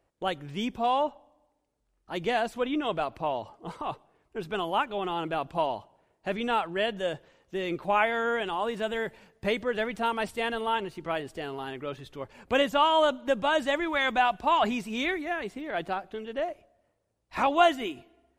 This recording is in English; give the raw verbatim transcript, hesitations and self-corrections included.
Like the Paul? I guess. What do you know about Paul? Oh, there's been a lot going on about Paul. Have you not read the, the Inquirer and all these other papers? Every time I stand in line, and she probably didn't stand in line at a grocery store, but it's all a, the buzz everywhere about Paul. He's here? Yeah, he's here. I talked to him today. How was he?